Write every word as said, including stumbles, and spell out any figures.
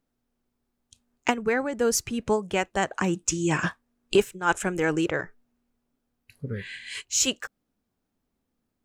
And where would those people get that idea if not from their leader? Correct. She